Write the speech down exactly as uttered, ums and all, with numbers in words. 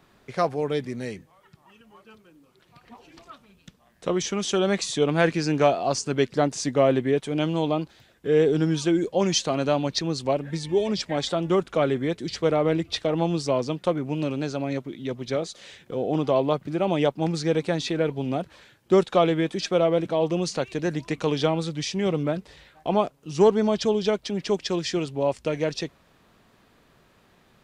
I have already name. Tabii şunu söylemek istiyorum. Herkesin aslında beklentisi galibiyet. Önemli olan e, önümüzde on üç tane daha maçımız var. Biz bu on üç maçtan dört galibiyet, üç beraberlik çıkarmamız lazım. Tabii bunları ne zaman yap yapacağız e, onu da Allah bilir ama yapmamız gereken şeyler bunlar. dört galibiyet, üç beraberlik aldığımız takdirde ligde kalacağımızı düşünüyorum ben. Ama zor bir maç olacak çünkü çok çalışıyoruz bu hafta. Gerçek